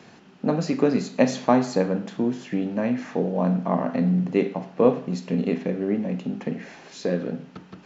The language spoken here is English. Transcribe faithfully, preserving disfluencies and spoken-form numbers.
Number sequence IS S five seven two three nine four one R and Date of birth IS twenty eight February nineteen twenty seven